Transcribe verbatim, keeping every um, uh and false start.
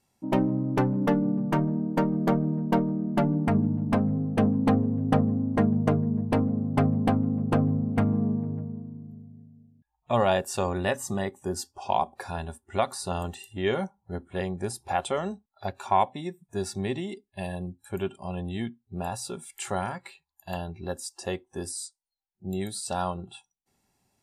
Alright, so let's make this pop kind of pluck sound here. We're playing this pattern. I copy this MIDI and put it on a new massive track. And let's take this new sound